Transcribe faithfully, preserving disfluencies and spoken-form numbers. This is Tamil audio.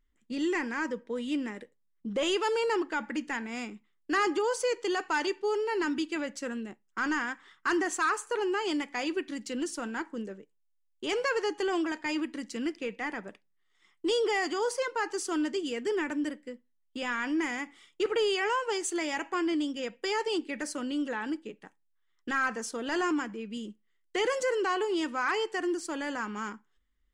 இல்லைன்னா அது பொய்னாரு. தெய்வமே நமக்கு அப்படித்தானே. நான் ஜோசியத்துல பரிபூர்ண நம்பிக்கை வச்சிருந்தேன். ஆனா அந்த சாஸ்திரம் தான் என்னை கைவிட்டுருச்சுன்னு சொன்னா குந்தவை. எந்த விதத்துல உங்களை கைவிட்டுருச்சுன்னு கேட்டார் அவர். நீங்க ஜோசியம் பார்த்து சொன்னது எது நடந்திருக்கு? என் அண்ணன் இப்படி இளம் வயசுல இறப்பான்னு நீங்க எப்பயாவது என் கிட்ட சொன்னீங்களான்னு கேட்டா. நான் அதை சொல்லலாமா தேவி? தெரிஞ்சிருந்தாலும் என் வாயை திறந்து சொல்லலாமா?